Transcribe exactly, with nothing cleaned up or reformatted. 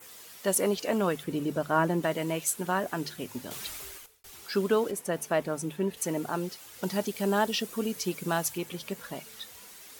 dass er nicht erneut für die Liberalen bei der nächsten Wahl antreten wird. Trudeau ist seit zweitausendfünfzehn im Amt und hat die kanadische Politik maßgeblich geprägt.